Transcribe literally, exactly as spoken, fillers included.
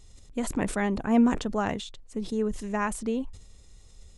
"Yes, my friend, I am much obliged," said he with vivacity.